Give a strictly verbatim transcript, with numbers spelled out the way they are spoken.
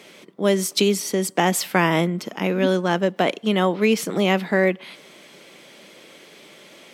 was Jesus's best friend. I really love it. But, you know, recently I've heard